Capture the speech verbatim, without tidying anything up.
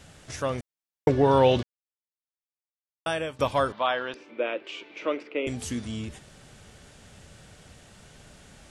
Trunks the world outside of the heart virus that Trunks came to the